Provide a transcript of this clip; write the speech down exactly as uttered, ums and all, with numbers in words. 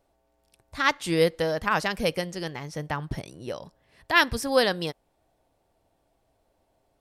她觉得她好像可以跟这个男生当朋友，当然不是为了免